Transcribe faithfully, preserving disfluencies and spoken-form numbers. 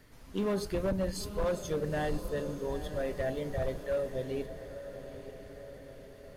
He was given his first juvenile film roles by Italian director Valerio Mazzini.